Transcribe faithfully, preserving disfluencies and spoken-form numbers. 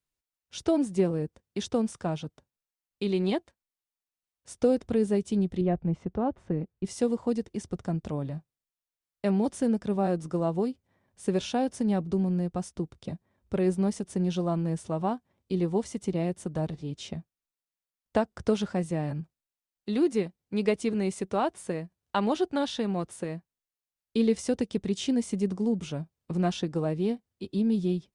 Что он сделает и что он скажет? Или нет? Стоит произойти неприятной ситуации, и все выходит из-под контроля. Эмоции накрывают с головой, совершаются необдуманные поступки, произносятся нежеланные слова или вовсе теряется дар речи. Так кто же хозяин? Люди, негативные ситуации, а может наши эмоции? Или все-таки причина сидит глубже, в нашей голове, и имя ей